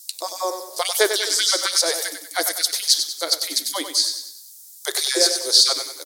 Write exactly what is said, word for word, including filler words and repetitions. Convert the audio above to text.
Um, but I think, I think, I think it's Pete's, that's Pete's point, because all of a sudden